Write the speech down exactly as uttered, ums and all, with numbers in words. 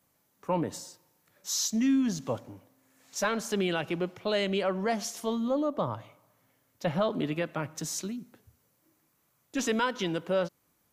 Promise. Snooze button. Sounds to me like it would play me a restful lullaby to help me to get back to sleep. Just imagine the person